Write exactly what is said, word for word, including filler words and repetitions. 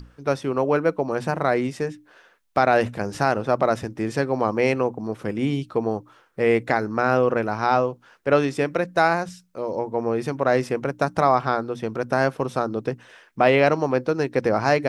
Entonces, si uno vuelve como a esas raíces para descansar, o sea, para sentirse como ameno, como feliz, como eh, calmado, relajado. Pero si siempre estás, o, o como dicen por ahí, siempre estás trabajando, siempre estás esforzándote, va a llegar un momento en el que te vas a desgastar